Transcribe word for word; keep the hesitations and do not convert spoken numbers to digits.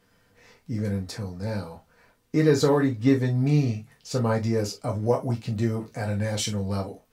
even until now, it has already given me some ideas of what we can do at a national level.